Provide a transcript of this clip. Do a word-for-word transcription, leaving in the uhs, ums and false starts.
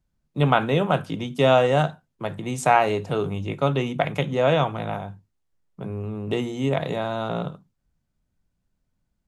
Nhưng mà nếu mà chị đi chơi á, mà chị đi xa thì thường thì chị có đi bạn khác giới không, hay là mình đi với lại ờ,